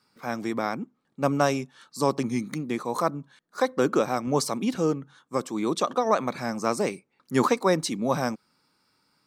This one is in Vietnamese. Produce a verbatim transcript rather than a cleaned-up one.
hàng về bán. Năm nay, do tình hình kinh tế khó khăn, khách tới cửa hàng mua sắm ít hơn và chủ yếu chọn các loại mặt hàng giá rẻ. Nhiều khách quen chỉ mua hàng